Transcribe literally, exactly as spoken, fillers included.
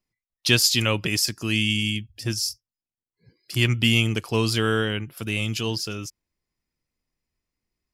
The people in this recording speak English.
just, you know, basically his him being the closer and for the Angels is